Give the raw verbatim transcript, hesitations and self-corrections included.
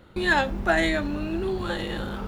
อยากไปกับมึงด้วยอ่ะ